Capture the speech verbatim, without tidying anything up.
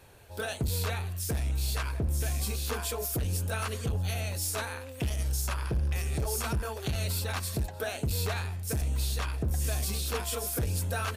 Back shots, back shots, back just shots. Put your face down and your ass side, ass side, ass don't side. Need no ass shots, just back shots, back shots, back just shots. Put your face down.